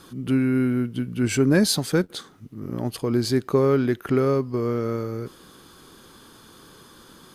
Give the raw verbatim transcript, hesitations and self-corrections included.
de, de, de jeunesse, en fait, euh, entre les écoles, les clubs. Euh,